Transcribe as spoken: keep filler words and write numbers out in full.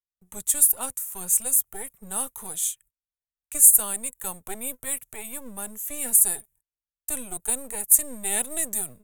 بہٕ چھس اتھ فٲصلس پیٹھ ناخۄش کہ سانہ کمپنی پیٹھ پیٚیہ منفی اثر تہٕ لوٗکن گژھہ نیرنہٕ دیُن۔